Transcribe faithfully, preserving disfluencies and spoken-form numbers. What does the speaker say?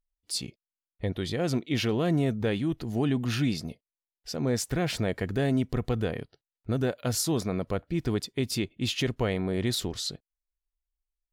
Энтузиазм и желание дают волю к жизни. Самое страшное, когда они пропадают. Надо осознанно подпитывать эти исчерпаемые ресурсы.